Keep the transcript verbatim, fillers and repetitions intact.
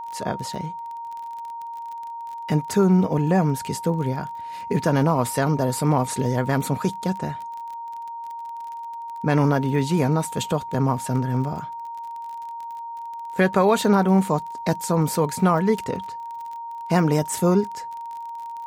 över sig. En tunn och lömsk historia utan en avsändare som avslöjar vem som skickat det. Men hon hade ju genast förstått vem avsändaren var. För ett par år sedan hade hon fått ett som såg snarlikt ut. Hemlighetsfullt,